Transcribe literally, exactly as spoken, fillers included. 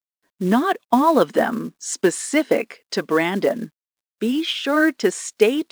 not all of them specific to Brandon. Be sure to stay